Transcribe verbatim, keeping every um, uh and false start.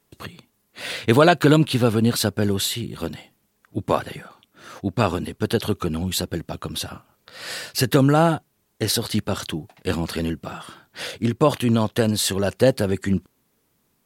Et voilà que l'homme qui va venir s'appelle aussi René. Ou pas d'ailleurs. Ou pas René. Peut-être que non, il s'appelle pas comme ça. Cet homme-là est sorti partout et rentré nulle part. Il porte une antenne sur la tête avec une